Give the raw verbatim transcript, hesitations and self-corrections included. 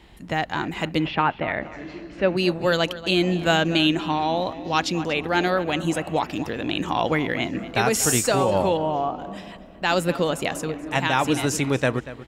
that um, had been shot there. So we were like in the main hall watching Blade Runner when he's like walking through the main hall where you're in. That's it was pretty so cool. cool. That was the coolest, yeah. So and that was the scene with Edward.